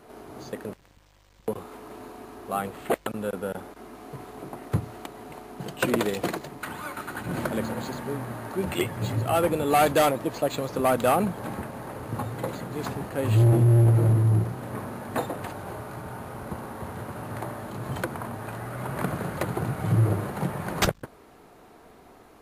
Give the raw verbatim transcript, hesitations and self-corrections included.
second floor, lying flat under the, the tree there. Alexa wants to speak quickly. She's either going to lie down, it looks like she wants to lie down, so just occasionally.